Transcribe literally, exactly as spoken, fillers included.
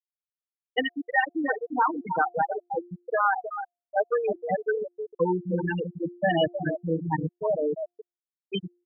And I think that's challenging about that. Like, you got every every overnight success that they kind of play.